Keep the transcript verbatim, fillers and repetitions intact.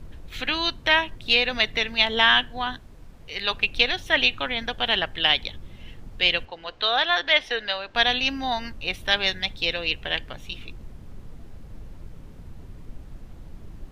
fruta, quiero meterme al agua, lo que quiero es salir corriendo para la playa. Pero como todas las veces me voy para Limón, esta vez me quiero ir para el Pacífico.